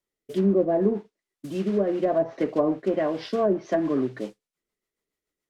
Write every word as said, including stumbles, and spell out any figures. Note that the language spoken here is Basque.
Egingo balu, dirua irabazteko aukera osoa izango luke.